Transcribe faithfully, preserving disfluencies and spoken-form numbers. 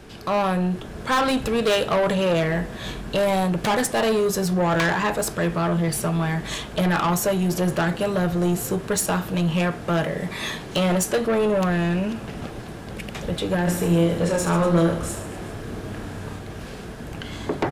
on probably three day old hair. And the products that I use is water. I have a spray bottle here somewhere, and I also use this Dark and Lovely Super Softening Hair Butter, and it's the green one that you guys see it. This is how it looks.